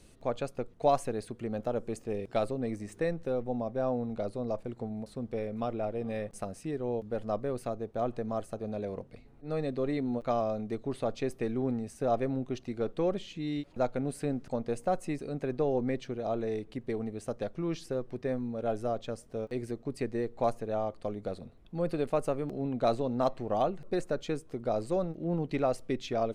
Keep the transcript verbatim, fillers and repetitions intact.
Cu această coasere suplimentară peste gazonul existent vom avea un gazon la fel cum sunt pe marile arene San Siro, Bernabeu sau de pe alte mari stadioane ale Europei. Noi ne dorim ca în decursul acestei luni să avem un câștigător și dacă nu sunt contestații, între două meciuri ale echipei Universitatea Cluj să putem realiza această execuție de coasere a actualului gazon. În momentul de față avem un gazon natural. Peste acest gazon un utilaj special